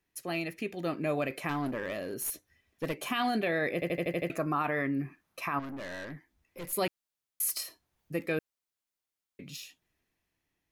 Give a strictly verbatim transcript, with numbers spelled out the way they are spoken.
explain, if people don't know what a calendar is, that a calendar, it, it, it, it's like a modern calendar. It's like a list that goes